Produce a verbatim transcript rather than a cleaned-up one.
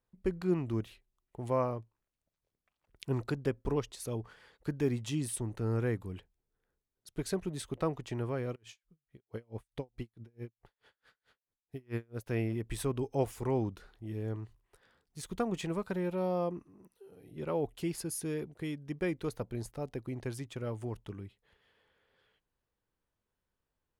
pe gânduri, cumva în cât de proști sau cât de rigizi sunt în reguli. Spre exemplu, discutam cu cineva, iarăși, off topic, de, e, ăsta e episodul off-road, e, discutam cu cineva care era, era ok să se, că e debate-ul ăsta prin state cu interzicerea avortului.